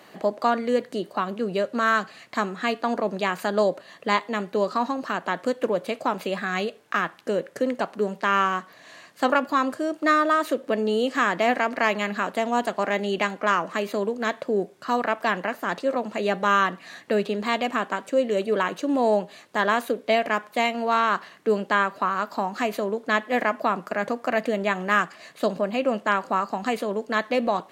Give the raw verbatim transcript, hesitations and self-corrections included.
พบก้อนเลือดกีดขวางอยู่เยอะมากทำให้ต้องรมยาสลบและนำตัวเข้าห้องผ่าตัดเพื่อตรวจเช็คความเสียหายอาจเกิดขึ้นกับดวงตาสำหรับความคืบหน้าล่าสุดวันนี้ค่ะได้รับรายงานข่าวแจ้งว่าจากกรณีดังกล่าวไฮโซลูกนัดถูกเข้ารับการรักษาที่โรงพยาบาลโดยทีมแพทย์ได้ผ่าตัดช่วยเหลืออยู่หลายชั่วโมงแต่ล่าสุดได้รับแจ้งว่าดวงตาขวาของไฮโซลูกนัดได้รับความกระทบกระเทือนอย่างหนักส่งผลให้ดวงตาขวาของไฮโซลูกนัดได้บอด